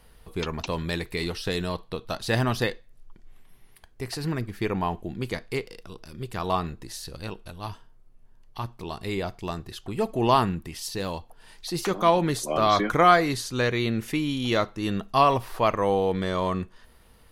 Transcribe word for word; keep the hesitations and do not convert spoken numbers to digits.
firmat on melkein, jos ei ne ole, tota, sehän on se, tiedätkö se semmoinenkin firma on kuin, mikä, e, mikä Lantis se on, El, El, Atla, ei Atlantis, kun joku Lantis se on, siis joka omistaa Lansio. Chryslerin, Fiatin, Alfa Romeon,